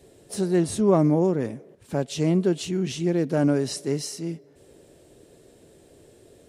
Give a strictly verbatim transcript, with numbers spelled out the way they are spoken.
del suo amore, facendoci uscire da noi stessi